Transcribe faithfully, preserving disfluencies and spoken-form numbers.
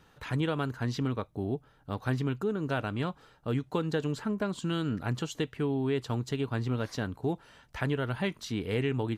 단일화만 관심을 갖고 어, 관심을 끄는가라며 어, 유권자 중 상당수는 안철수 대표의 정책에 관심을 갖지 않고 단일화를 할지 애를 먹일